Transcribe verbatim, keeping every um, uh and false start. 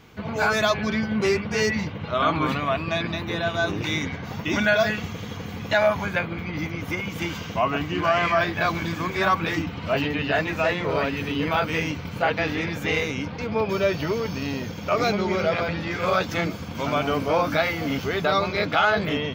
Ngavera kuri mberi mberi. Ambono vananengera vangeri. Munave yavafunza kuti zviri sei sei. Vavengi vaya vaita kundizongera play. Vachiti shandisaiwo vachiti imapei. Saka zviri sei. Imo muna Juni. Takandogora panjiro wachenu. Mumadongo kaini. Kweta kunge kani.